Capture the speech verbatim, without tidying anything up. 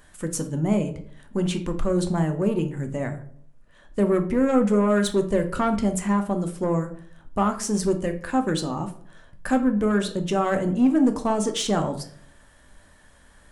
Fritz of the maid, when she proposed my awaiting her there. There were bureau drawers with their contents half on the floor, boxes with their covers off, cupboard doors ajar, and even the closet shelves